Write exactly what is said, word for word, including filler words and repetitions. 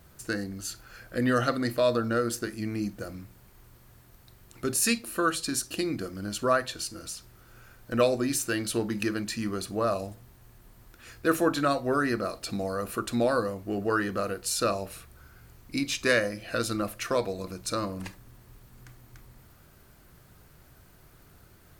things, and your heavenly Father knows that you need them. But seek first his kingdom and his righteousness, and all these things will be given to you as well. Therefore do not worry about tomorrow, for tomorrow will worry about itself. Each day has enough trouble of its own.